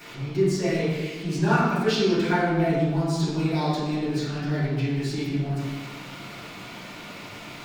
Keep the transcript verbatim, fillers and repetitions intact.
He did say he's not officially retiring yet. He wants to wait out to the end of his contract in June to see if he wants